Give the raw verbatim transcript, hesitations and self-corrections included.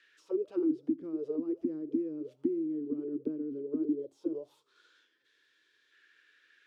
Sometimes because I like the idea of being a runner better than running itself.